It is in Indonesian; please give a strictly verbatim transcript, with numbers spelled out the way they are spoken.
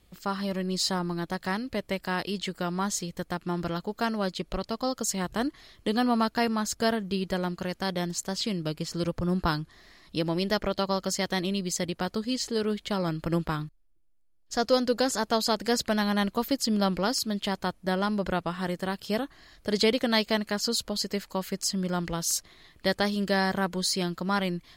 Fahairunisa mengatakan P T K A I juga masih tetap memberlakukan wajib protokol kesehatan dengan memakai masker di dalam kereta dan stasiun bagi seluruh penumpang. Ia meminta protokol kesehatan ini bisa dipatuhi seluruh calon penumpang. Satuan Tugas atau Satgas Penanganan covid sembilan belas mencatat dalam beberapa hari terakhir terjadi kenaikan kasus positif covid sembilan belas. Data hingga Rabu siang kemarin